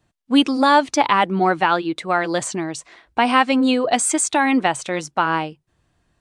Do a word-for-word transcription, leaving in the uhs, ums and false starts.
We'd love to add more value to our listeners by having you assist our investors by